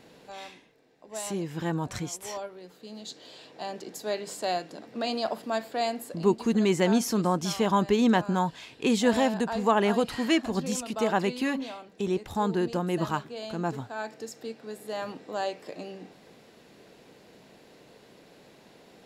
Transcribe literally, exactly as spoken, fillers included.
C'est vraiment triste. Beaucoup de mes amis sont dans différents pays maintenant et je rêve de pouvoir les retrouver pour discuter avec eux et les prendre dans mes bras, comme avant.